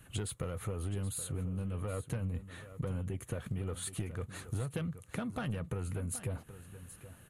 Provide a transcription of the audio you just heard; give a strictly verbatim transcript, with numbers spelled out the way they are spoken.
że sparafrazuję słynne Nowe Ateny Benedykta Chmielowskiego. Zatem kampania prezydencka